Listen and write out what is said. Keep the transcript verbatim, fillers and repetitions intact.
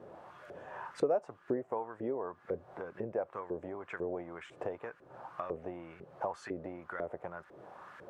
So that's a brief overview, or an in-depth overview, whichever way you wish to take it, of the L C D graphic and